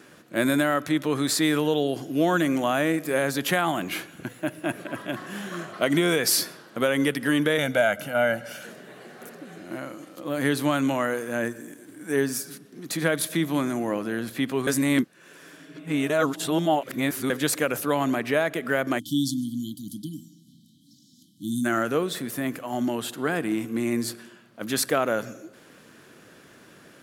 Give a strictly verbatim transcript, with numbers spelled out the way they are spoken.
And then there are people who see the little warning light as a challenge. I can do this. I bet I can get to Green Bay and back. All right. Uh, well, here's one more. Uh, there's two types of people in the world. There's people whose name I've just got to throw on my jacket, grab my keys, and we can make it to do. And there are those who think almost ready means I've just got to